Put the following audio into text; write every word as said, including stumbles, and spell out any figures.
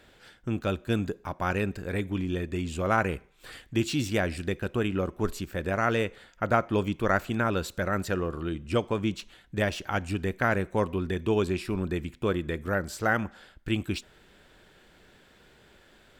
încălcând aparent regulile de izolare. Decizia judecătorilor Curții Federale a dat lovitura finală speranțelor lui Djokovic de a-și adjudeca recordul de douăzeci și unu de victorii de Grand Slam prin câștigarea